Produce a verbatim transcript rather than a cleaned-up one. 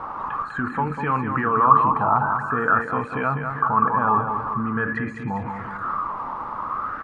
Su función biológica se asocia con el mimetismo.